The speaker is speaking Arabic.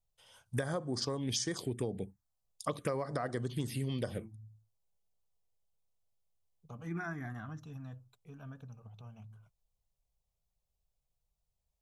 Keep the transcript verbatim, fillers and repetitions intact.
دهب وشرم الشيخ وطابة. اكتر واحدة عجبتني فيهم دهب. مم. طب ايه بقى يعني عملت ايه هناك؟ ايه الاماكن اللي رحتها هناك؟